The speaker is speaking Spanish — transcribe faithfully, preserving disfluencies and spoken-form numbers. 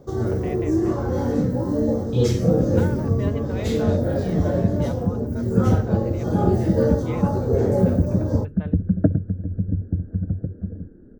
Sí, sí, sí. Y nada, estoy haciendo eso y después ya puedo sacar la, la serie de juegos que yo quiera, solo que tengo que sacar los testales.